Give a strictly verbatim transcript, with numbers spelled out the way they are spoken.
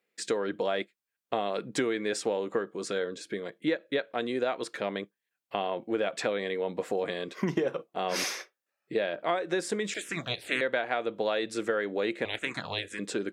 story Blake uh, doing this while the group was there and just being like, yep, yep, I knew that was coming uh, without telling anyone beforehand. yeah. Um, yeah. Uh, there's some interesting bits here about how the blades are very weak, and I think it leads into the